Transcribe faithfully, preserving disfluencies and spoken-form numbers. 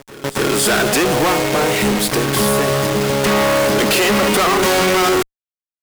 Cause I did what my hamsters said. I came upon my